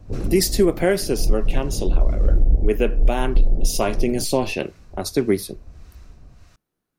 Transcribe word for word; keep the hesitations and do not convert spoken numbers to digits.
These two appearances were cancelled, however, with the band citing exhaustion as the reason.